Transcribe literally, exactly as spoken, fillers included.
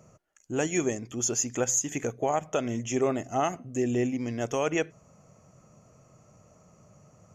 La Juventus si classifica quarta nel girone A delle eliminatorie